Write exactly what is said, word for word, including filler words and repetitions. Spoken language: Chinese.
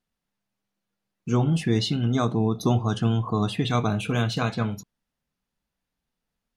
溶血性尿毒综合征和血小板数量下降